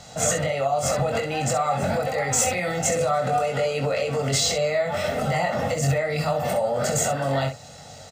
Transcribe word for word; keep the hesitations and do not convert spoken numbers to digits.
Today also what their needs are, what their experiences are, the way they were able to share, that is very helpful to someone like